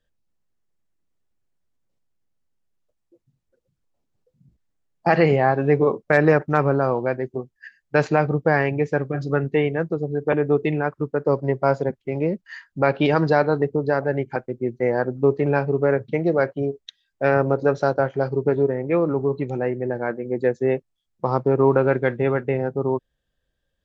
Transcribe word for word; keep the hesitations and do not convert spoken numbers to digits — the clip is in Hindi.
अरे यार देखो, पहले अपना भला होगा। देखो, दस लाख रुपए आएंगे सरपंच बनते ही ना, तो सबसे पहले दो तीन लाख रुपए तो अपने पास रखेंगे। बाकी हम ज्यादा, देखो ज्यादा नहीं खाते पीते यार, दो तीन लाख रुपए रखेंगे। बाकी अ, मतलब सात आठ लाख रुपए जो रहेंगे वो लोगों की भलाई में लगा देंगे। जैसे वहां पे रोड अगर गड्ढे वड्ढे हैं तो रोड